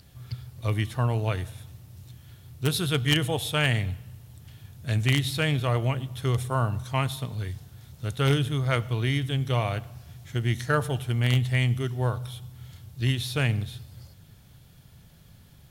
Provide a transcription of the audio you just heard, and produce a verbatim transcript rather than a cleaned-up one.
of eternal life. This is a beautiful saying, and these things I want to affirm constantly, that those who have believed in God should be careful to maintain good works. These things